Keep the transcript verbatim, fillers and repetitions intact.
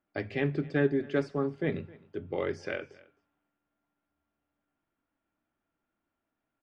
"I came to tell you just one thing," the boy said.